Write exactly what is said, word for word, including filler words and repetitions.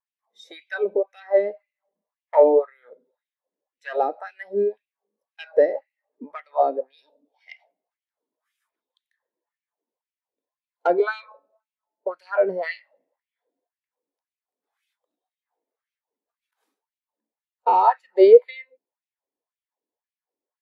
शीतल होता है और जलाता नहीं, अतः बड़वाग्नि है। अगला उदाहरण है आज देख